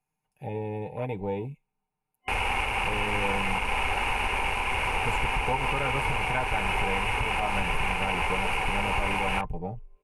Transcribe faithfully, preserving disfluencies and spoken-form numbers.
Uh, anyway, uh, το σκεπτικό μου τώρα εδώ σε μικρά time frame, πριν πάμε στη μεγάλη εικόνα, ξεκινάμε πάλι λίγο ανάποδα.